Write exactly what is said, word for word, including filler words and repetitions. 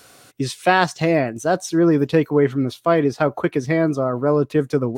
He's fast hands. That's really the takeaway from this fight, is how quick his hands are relative to the